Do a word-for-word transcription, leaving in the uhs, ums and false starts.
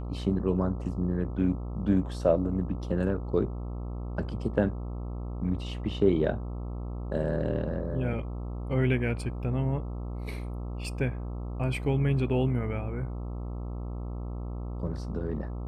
işin romantizmini ve duy- duygusallığını bir kenara koy. Hakikaten müthiş bir şey ya. Ee, Ya öyle gerçekten ama işte aşk olmayınca da olmuyor be abi. orası da öyle.